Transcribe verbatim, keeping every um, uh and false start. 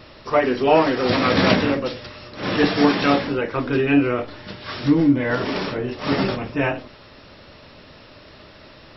quite as long as the one I got there, but it just worked out because I come to the end of the room there, so I just put it like that.